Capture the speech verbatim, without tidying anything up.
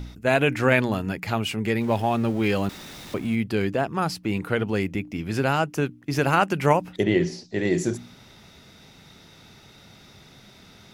That adrenaline that comes from getting behind the wheel and what you do, that must be incredibly addictive. Is it hard to, is it hard to drop? It is. It is. It's